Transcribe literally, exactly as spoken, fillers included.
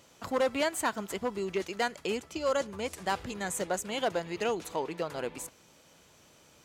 ხურებიან სახელმწიფო ბიუჯეტიდან ერთიორად მეტ დაფინანსებას მიიღებენ, ვიდრე უცხოური დონორების.